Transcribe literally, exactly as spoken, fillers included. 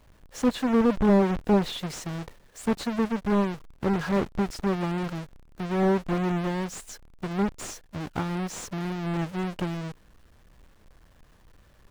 Such a little blow with this, she said. Such a little blow when the heart beats no longer. The royal brain rests, the lips and eyes smile never again.